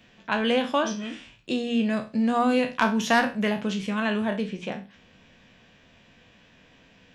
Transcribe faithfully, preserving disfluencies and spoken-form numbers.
a lo lejos uh-huh. y no, no abusar de la exposición a la luz artificial.